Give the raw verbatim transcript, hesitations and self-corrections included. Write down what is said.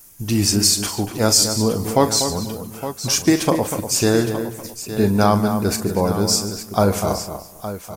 Dieses trug erst nur im Volksmund und später offiziell den Namen des Gebäudes Alpha.